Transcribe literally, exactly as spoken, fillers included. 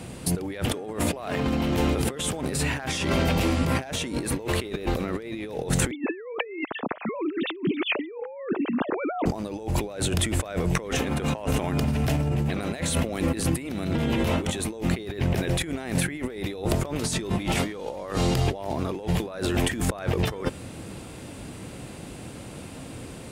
that we have to overfly. The first one is Hashi. Hashi is located on a radial of three on the localizer two five approach into Hawthorne. And the next point is Demon, which is located in a two nine three radial from the Seal Beach V O R while on the localizer two five approach.